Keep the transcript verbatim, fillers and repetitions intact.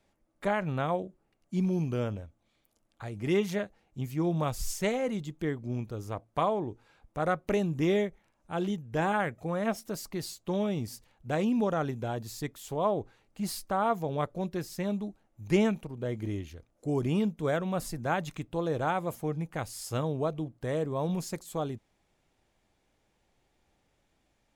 carnal e mundana. A igreja enviou uma série de perguntas a Paulo para aprender a lidar com estas questões da imoralidade sexual que estavam acontecendo dentro da igreja. Corinto era uma cidade que tolerava a fornicação, o adultério, a homossexualidade.